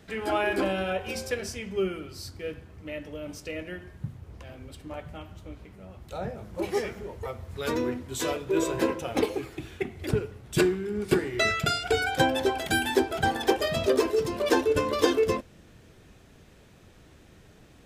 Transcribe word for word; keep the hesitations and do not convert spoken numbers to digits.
Everyone, uh, East Tennessee Blues, good mandolin standard. And Mister Mike Comfort's going to kick it off. I am. Okay, cool. I'm glad we decided this ahead of time. Two, two, three.